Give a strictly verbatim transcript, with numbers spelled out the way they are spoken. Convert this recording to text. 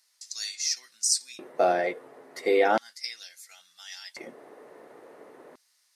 Play Short and Sweet by Teyana Taylor from my iTunes.